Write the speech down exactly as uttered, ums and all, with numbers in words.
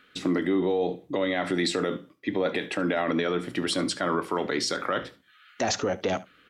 from the Google going after these sort of people that get turned down, and the other fifty percent is kind of referral based. Is that correct? That's correct, yeah.